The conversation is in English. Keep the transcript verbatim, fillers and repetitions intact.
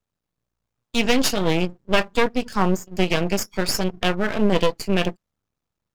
Eventually, Lecter becomes the youngest person ever admitted to medical